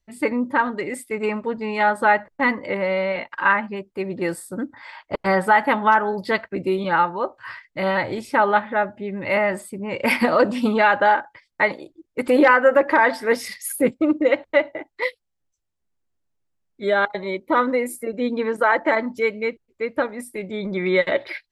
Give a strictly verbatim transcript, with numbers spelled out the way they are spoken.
Senin tam da istediğin bu dünya zaten e, ahirette biliyorsun. E, zaten var olacak bir dünya bu. E, İnşallah Rabbim e, seni o dünyada, hani dünyada da karşılaşır seninle. Yani tam da istediğin gibi, zaten cennette tam istediğin gibi yer.